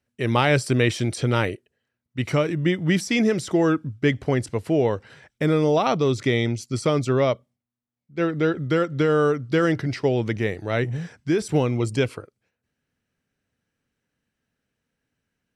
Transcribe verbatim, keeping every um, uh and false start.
in my estimation, tonight, because we've seen him score big points before, and in a lot of those games, the Suns are up. They're they're they're they're they're in control of the game, right? Mm-hmm. This one was different.